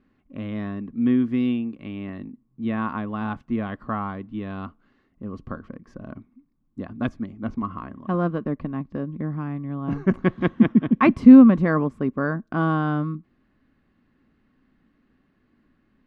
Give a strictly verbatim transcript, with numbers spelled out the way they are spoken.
and moving, and yeah, I laughed, yeah, I cried, yeah, it was perfect. So yeah, that's me. That's my high and low. I love that they're connected. Your high and your low. I too am a terrible sleeper. Um,